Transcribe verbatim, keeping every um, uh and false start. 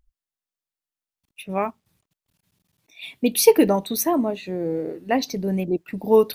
Tu vois? Mais tu sais que dans tout ça, moi, je là, je t'ai donné les plus gros